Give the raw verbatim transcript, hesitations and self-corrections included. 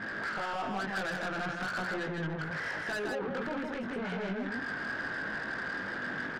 Uh, my hello Seven, I feel you. So before we speak to him,